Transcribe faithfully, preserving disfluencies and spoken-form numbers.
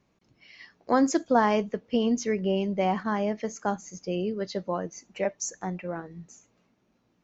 Once applied, the paints regain their higher viscosity, which avoids drips and runs.